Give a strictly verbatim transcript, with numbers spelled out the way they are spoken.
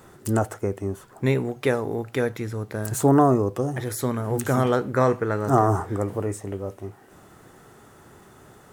नथ कहते हैं उसको। नहीं वो क्या वो क्या चीज़ होता है? सोना ही होता है। अच्छा सोना, वो कहाँ गाल पे लगाते हैं? हाँ गाल पर ऐसे लगाते हैं।